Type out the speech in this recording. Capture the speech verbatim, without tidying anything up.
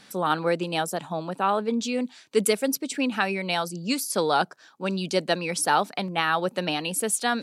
salon-worthy nails at home with Olive and June, the difference between how your nails used to look when you did them yourself and now with the Mani system